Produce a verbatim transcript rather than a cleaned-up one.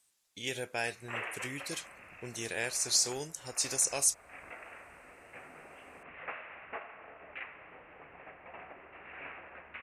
Ihre beiden Brüder und ihr erster Sohn hat sie das Asperger